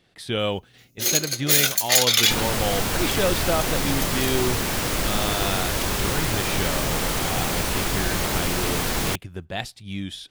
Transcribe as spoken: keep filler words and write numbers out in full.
So instead of doing all of the normal pre-show stuff that we would do uh, during the show, uh, I figured I would make the best use